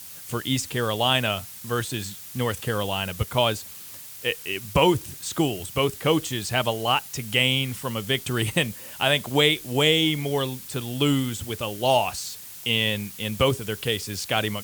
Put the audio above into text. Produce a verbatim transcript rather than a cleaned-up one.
for East Carolina versus North Carolina, because it, it, both schools, both coaches have a lot to gain from a victory, and I think way way more to lose with a loss in in both of their cases. Scotty